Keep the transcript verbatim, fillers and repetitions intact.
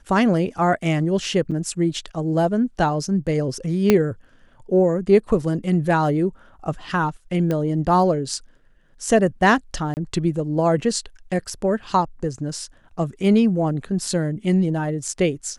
Finally, our annual shipments reached eleven thousand bales a year, or the equivalent in value of half a million dollars, said at that time to be the largest export hop business of any one concern in the United States.